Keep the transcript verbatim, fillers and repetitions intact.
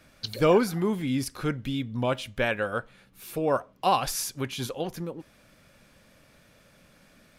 those movies could be much better for us, which is ultimately